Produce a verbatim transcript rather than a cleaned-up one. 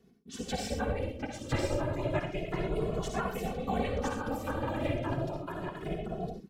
Successivamente, successivamente partita in uno spazio o nello spazio orientato alla crepa.